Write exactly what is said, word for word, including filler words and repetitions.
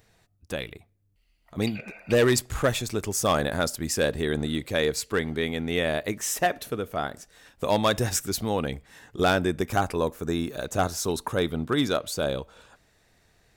daily. I mean, there is precious little sign, it has to be said, here in the U K of spring being in the air, except for the fact that on my desk this morning landed the catalogue for the uh, Tattersalls Craven Breeze Up sale.